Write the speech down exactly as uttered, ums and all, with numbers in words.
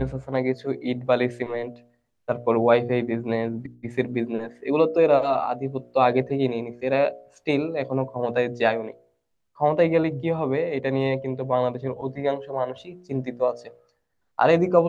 আছে না কিছু, ইট বালি সিমেন্ট, তারপর ওয়াইফাই বিজনেস, পিসির বিজনেস, এগুলো তো এরা আধিপত্য আগে থেকে নিয়ে নিচ্ছে। এরা স্টিল এখনো ক্ষমতায় যায়নি। ক্ষমতায় গেলে কি হবে এটা নিয়ে কিন্তু বাংলাদেশের অধিকাংশ মানুষই চিন্তিত আছে। আর এদিকে